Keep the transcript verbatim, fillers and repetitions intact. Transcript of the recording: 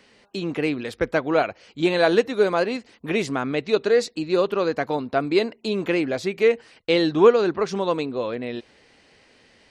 increíble, espectacular. Y en el Atlético de Madrid, Griezmann metió tres y dio otro de tacón, también increíble. Así que el duelo del próximo domingo en el